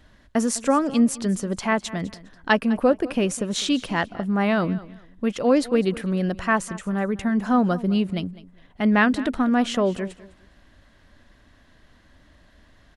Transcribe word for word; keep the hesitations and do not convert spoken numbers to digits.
As a strong instance of attachment, I can quote the case of a she-cat of my own, which always waited for me in the passage when I returned home of an evening, and mounted upon my shoulder